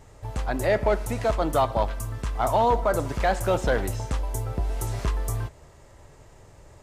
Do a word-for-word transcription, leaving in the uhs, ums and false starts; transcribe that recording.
An airport pickup and drop-off are all part of the Cascal service.